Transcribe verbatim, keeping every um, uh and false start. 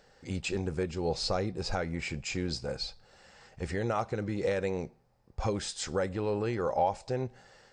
Each individual site is how you should choose this. If you're not going to be adding posts regularly or often,